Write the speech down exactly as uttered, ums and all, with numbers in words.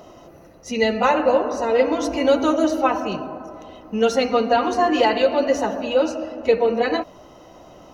Sin embargo, sabemos que no todo es fácil. Nos encontramos a diario con desafíos que pondrán a